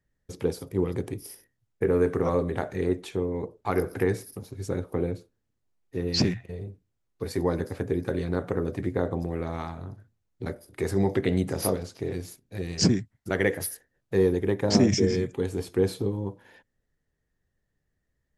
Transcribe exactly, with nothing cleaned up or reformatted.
Expreso, igual que ti. Pero de probado, mira, he hecho AeroPress, no sé si sabes cuál es. Sí, Eh, pues igual de cafetería italiana, pero la típica como la, la que es como pequeñita, ¿sabes? Que es eh, sí, la greca. Eh, de greca, sí, sí, sí. de, pues de espresso.